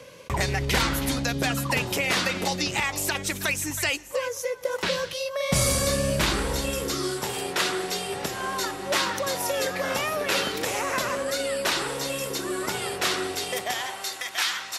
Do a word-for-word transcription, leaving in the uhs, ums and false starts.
And the cops do the best they can. They pull the axe out your face and say, was it the boogeyman? What was he wearing?